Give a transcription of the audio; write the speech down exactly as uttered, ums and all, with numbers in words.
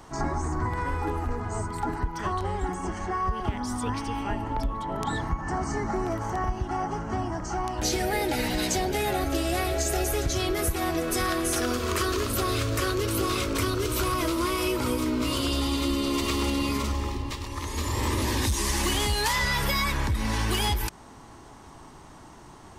Potatoes. We get sixty-five potatoes. You and I jumping off the edge. They say dreamers never die. So come and fly, come and fly, come and fly away with me. We're rising, we're